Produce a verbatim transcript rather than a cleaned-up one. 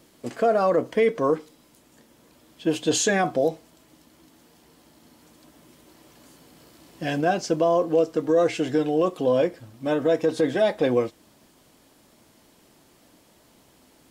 a cutout of paper, just a sample, and that's about what the brush is going to look like. Matter of fact, that's exactly what it's